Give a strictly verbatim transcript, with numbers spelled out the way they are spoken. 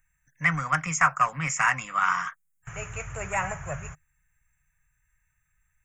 ในมื้อวันที่ยี่สิบเก้าเมษายนนี้ว่าได้เก็บตัวอย่างมากวดวิ